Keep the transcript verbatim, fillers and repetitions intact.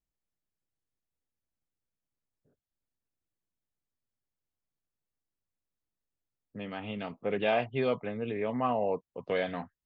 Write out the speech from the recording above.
Me imagino, pero ya has ido aprendiendo el idioma o, o todavía no.